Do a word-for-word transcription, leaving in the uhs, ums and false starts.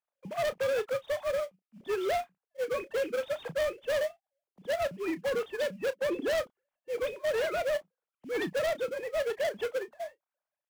ଭାରତର ଏକ ସହର, ଜିଲ୍ଲା ଏବଂ କେନ୍ଦ୍ର ଶାସିତ ଅଞ୍ଚଳ ଯାହା ଦୁଇ ପଡ଼ୋଶୀ ରାଜ୍ୟ ପଞ୍ଜାବ ଏବଂ ହରିୟାଣାର ମିଳିତ ରାଜଧାନୀ ଭାବେ କାର୍ଯ୍ୟ କରିଥାଏ।